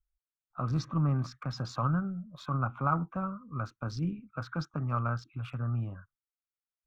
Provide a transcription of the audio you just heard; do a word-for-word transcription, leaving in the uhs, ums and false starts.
Els instruments que se sonen són la flauta, l'espasí, les castanyoles i la xeremia.